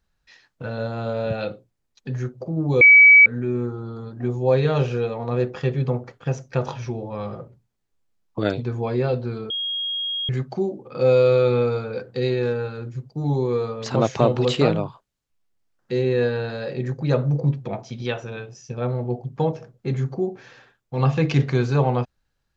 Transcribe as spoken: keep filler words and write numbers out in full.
Euh, du coup, euh, le, le voyage, on avait prévu donc presque quatre jours euh, Ouais. de voyage. De... Du coup, euh, et euh, du coup, euh, Ça moi n'a je suis pas en abouti Bretagne alors. et, euh, et du coup il y a beaucoup de pentes. Il y a, c'est c'est vraiment beaucoup de pentes. Et du coup, on a fait quelques heures. On a